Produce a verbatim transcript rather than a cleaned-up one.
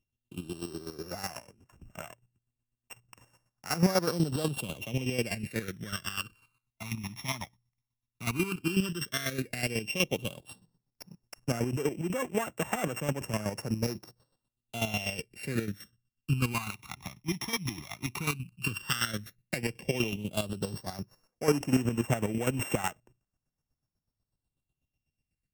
I, however, own the drug channel, so I'm going to go ahead and say it here on our new channel. Now, we, would, we had this added, added sample channels. Now, we, do, we don't want to have a sample channel to make uh, sort of melodic content. We could do that. We could just have a recording of the baseline, or you could even just have a one-shot